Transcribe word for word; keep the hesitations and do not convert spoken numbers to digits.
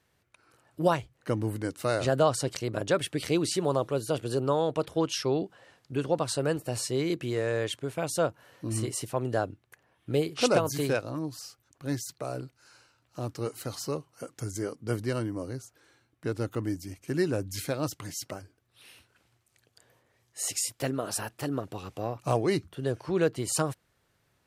Ouais. Comme vous venez de faire. J'adore ça, créer ma job. Je peux créer aussi mon emploi du temps. Je peux dire non, pas trop de shows. Deux, trois par semaine, c'est assez. Puis euh, je peux faire ça. Mm-hmm. C'est, c'est formidable. Mais je suis tenté. La différence principale entre faire ça, c'est-à-dire devenir un humoriste, puis être un comédien. Quelle est la différence principale? C'est que c'est tellement, ça a tellement pas rapport. Ah oui? Tout d'un coup, là, t'es sans...